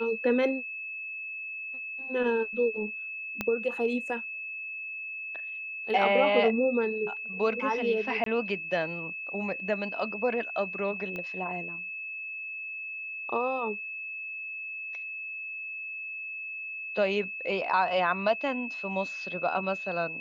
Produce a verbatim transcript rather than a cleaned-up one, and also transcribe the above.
وكمان برضه برج خليفة. الأبراج آآ عمومًا برج العالية خليفة دي. حلو جدًا، وم ده من أكبر الأبراج اللي في العالم. آه. طيب آآ ع عامةً في مصر بقى مثلًا